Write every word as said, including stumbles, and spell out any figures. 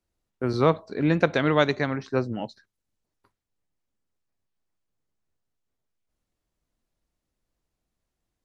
بالظبط، اللي انت بتعمله بعد كده ملوش لازمه اصلا.